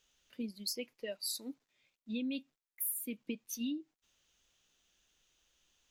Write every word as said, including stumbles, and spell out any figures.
entreprises du secteur sont Yemeksepetti,